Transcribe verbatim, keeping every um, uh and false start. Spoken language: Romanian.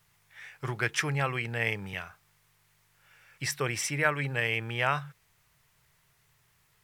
Rugăciunea lui Neemia. Istorisirea lui Neemia